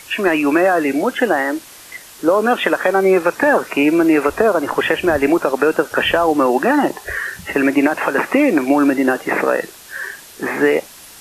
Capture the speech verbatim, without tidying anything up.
מאיומי האלימות שלהם, לא אומר שלכן אני אוותר, כי אם אני אוותר אני חושש מאלימות הרבה יותר קשה ומאורגנת של מדינת פלסטין מול מדינת ישראל. זה